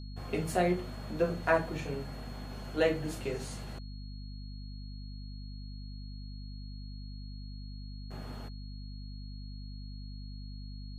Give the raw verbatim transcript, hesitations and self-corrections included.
inside the air cushion, like this case.